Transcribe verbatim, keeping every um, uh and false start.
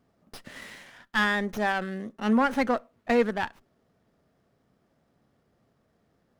And um, and once I got over that